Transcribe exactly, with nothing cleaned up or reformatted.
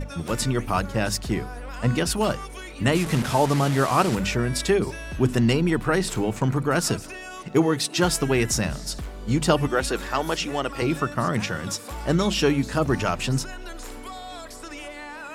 and what's in your podcast queue. And guess what? Now you can call them on your auto insurance too with the Name Your Price tool from Progressive. It works just the way it sounds. You tell Progressive how much you want to pay for car insurance, and they'll show you coverage options